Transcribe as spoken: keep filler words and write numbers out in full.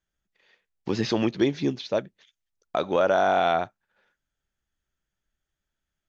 Vocês são muito bem-vindos, sabe? Agora,